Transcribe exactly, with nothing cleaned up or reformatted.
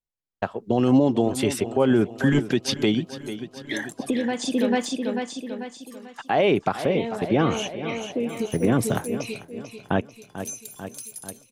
Dans le monde entier, c'est quoi le plus petit pays? C'est le Vatican. Le Vatican. Le Vatican. Le Vatican. Ah, hey, parfait, c'est bien. C'est bien ça.